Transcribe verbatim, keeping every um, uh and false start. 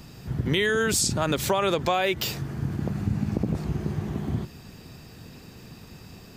Mirrors on the front of the bike.